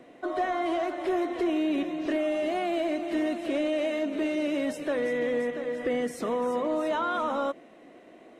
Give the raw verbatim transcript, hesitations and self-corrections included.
दहकती रेत के बिस्तर पे सोया